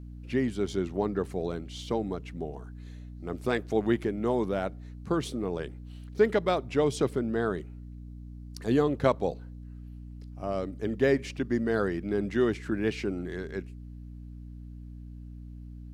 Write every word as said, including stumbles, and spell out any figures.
Jesus is wonderful and so much more. And I'm thankful we can know that personally. Think about Joseph and Mary, a young couple, uh, engaged to be married. And in Jewish tradition, it, it